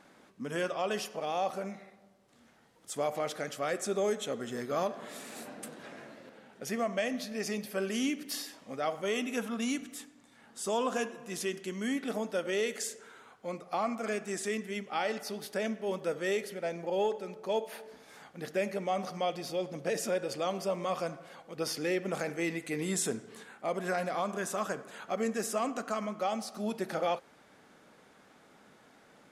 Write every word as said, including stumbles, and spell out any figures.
Man hört alle Sprachen, zwar fast kein Schweizerdeutsch, aber ist ja egal. Es sind immer Menschen, die sind verliebt und auch weniger verliebt. Solche, die sind gemütlich unterwegs und andere, die sind wie im Eilzugstempo unterwegs mit einem roten Kopf. Und ich denke manchmal, die sollten besser das langsam machen und das Leben noch ein wenig genießen. Aber das ist eine andere Sache. Aber interessant, da kann man ganz gute Charakter